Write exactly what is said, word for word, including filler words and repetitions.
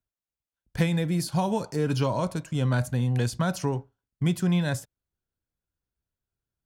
پینویس ها و ارجاعات توی متن این قسمت رو میتونین از